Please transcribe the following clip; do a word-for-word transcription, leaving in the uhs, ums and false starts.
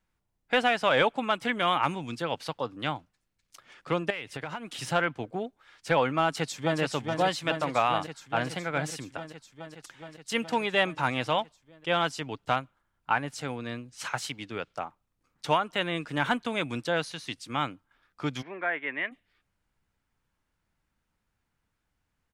회사에서 에어컨만 틀면 아무 문제가 없었거든요. 그런데 제가 한 기사를 보고 제가 얼마나 제 주변에 대해서 무관심했던가라는 생각을 했습니다. 찜통이 된 방에서 깨어나지 못한 아내 체온은 사십이 도였다. 저한테는 그냥 한 통의 문자였을 수 있지만 그 누군가에게는